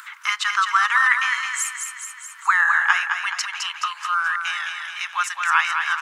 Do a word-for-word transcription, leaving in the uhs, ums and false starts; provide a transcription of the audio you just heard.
Edge of the letter is where I went to paint over and it wasn't dry enough.